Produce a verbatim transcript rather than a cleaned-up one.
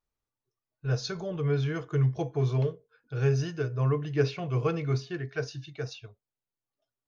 La seconde mesure que nous proposons réside dans l'obligation de renégocier les classifications.